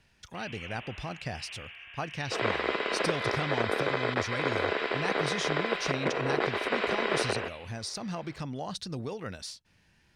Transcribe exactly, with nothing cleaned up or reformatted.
Subscribing at Apple Podcasts or Podcast One. Still to come on Federal News Radio, an acquisition rule change enacted three Congresses ago has somehow become lost in the wilderness.